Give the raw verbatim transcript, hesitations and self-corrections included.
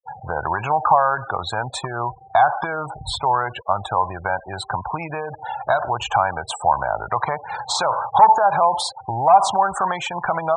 That original card goes into active storage until the event is completed, at which time it's formatted. Okay, so hope that helps. Lots more information coming up.